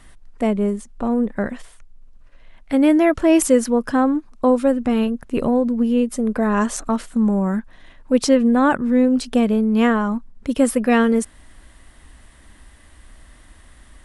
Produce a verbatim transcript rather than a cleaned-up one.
that is, bone earth. And in their places will come over the bank the old weeds and grass off the moor, which have not room to get in now, because the ground is